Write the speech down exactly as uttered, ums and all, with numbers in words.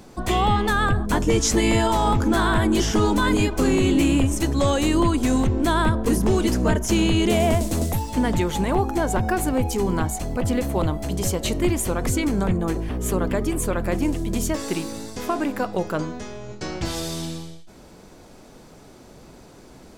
Отличные окна, ни шума, ни пыли, светло и уютно, пусть будет в квартире. Надежные окна заказывайте у нас по телефонам пятьдесят четыре сорок семь ноль ноль, сорок один сорок один пятьдесят три. Фабрика окон.